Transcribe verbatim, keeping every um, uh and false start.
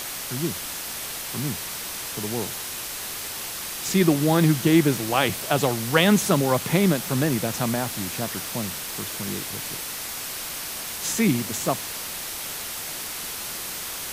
For you, for me, for the world. See the one who gave his life as a ransom or a payment for many. That's how Matthew chapter twenty, verse twenty-eight puts it. See the suffering.